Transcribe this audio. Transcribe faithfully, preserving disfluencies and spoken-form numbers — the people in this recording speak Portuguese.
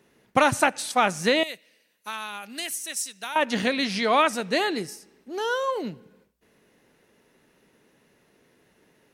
para satisfazer a necessidade religiosa deles? Não.